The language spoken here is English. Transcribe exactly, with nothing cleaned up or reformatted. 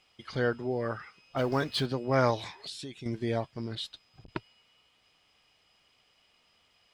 declared war, I went to the well, seeking the alchemist.